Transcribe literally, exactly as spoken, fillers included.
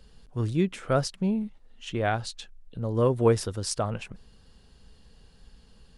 "Will you trust me?" she asked, in the low voice of astonishment.